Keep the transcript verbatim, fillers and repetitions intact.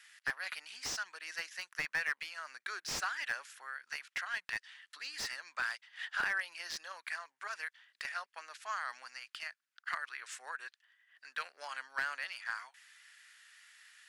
I reckon he's somebody they think they better be on the good side of, for they've tried to please him by hiring his no-account brother to help on the farm when they can't hardly afford it, and don't want him around anyhow.